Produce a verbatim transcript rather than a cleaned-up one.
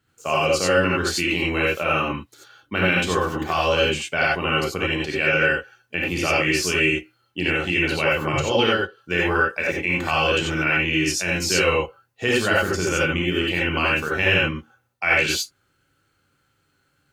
thought. So I remember speaking with um, my mentor from college back when I was putting it together, and he's obviously, you know, he and his wife were much older. They were, I think, in college in the nineties. And so his references that immediately came to mind for him, I just